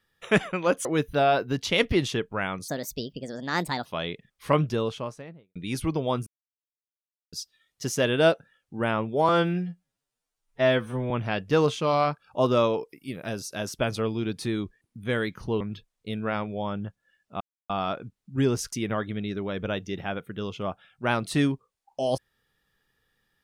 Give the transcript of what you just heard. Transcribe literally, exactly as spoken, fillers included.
Let's start with uh, the championship rounds, so to speak, because it was a non-title fight from Dillashaw Sandhagen. These were the ones to set it up. Round one, everyone had Dillashaw, although, you know, as as Spencer alluded to, very close in round one. Uh, uh, realistically, an argument either way, but I did have it for Dillashaw. Round two, all